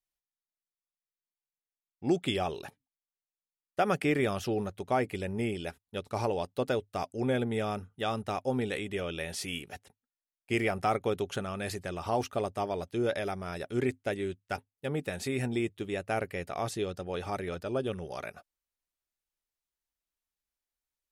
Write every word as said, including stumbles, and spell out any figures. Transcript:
Lukijalle. Tämä kirja on suunnattu kaikille niille, jotka haluavat toteuttaa unelmiaan ja antaa omille ideoilleen siivet. Kirjan tarkoituksena on esitellä hauskalla tavalla työelämää ja yrittäjyyttä ja miten siihen liittyviä tärkeitä asioita voi harjoitella jo nuorena.